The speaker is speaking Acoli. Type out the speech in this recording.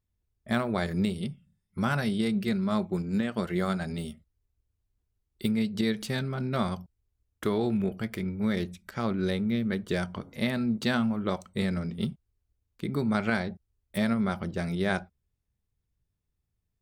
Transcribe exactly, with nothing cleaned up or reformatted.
En owacho ni man aye gin ma obun neko Riona ni inge jericen manok to omuke ki ngwec ka olenge me jako en jang olok enoni ki gumarac en omako jang yat.